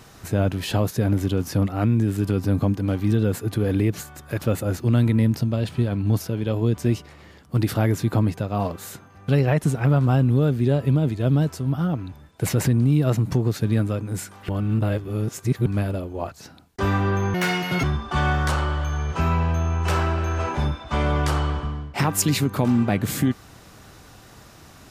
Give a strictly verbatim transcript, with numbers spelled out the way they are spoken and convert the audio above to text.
Ja, du schaust dir eine Situation an, diese Situation kommt immer wieder, dass du erlebst etwas als unangenehm zum Beispiel, ein Muster wiederholt sich und die Frage ist, wie komme ich da raus? Vielleicht reicht es einfach mal nur wieder, immer wieder mal zu umarmen. Das, was wir nie aus dem Fokus verlieren sollten, ist one life is no matter what. Herzlich willkommen bei Gefühl.